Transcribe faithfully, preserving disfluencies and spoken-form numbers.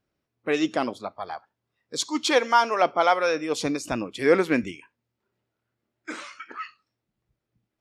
predícanos la palabra. Escuche, hermano, la palabra de Dios en esta noche. Dios les bendiga.